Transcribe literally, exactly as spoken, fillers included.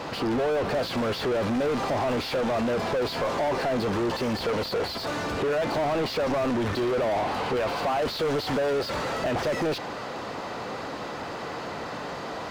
loyal customers who have made Klahanie Chevron their place for all kinds of routine services. Here at Klahanie Chevron, we do it all. We have five service bays and technicians